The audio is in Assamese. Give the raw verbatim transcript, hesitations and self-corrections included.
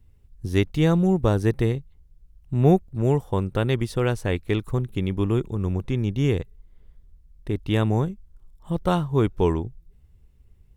যেতিয়া মোৰ বাজেটে মোক মোৰ সন্তানে বিচৰা চাইকেলখন কিনিবলৈ অনুমতি নিদিয়ে তেতিয়া মই হতাশ হৈ পৰোঁ।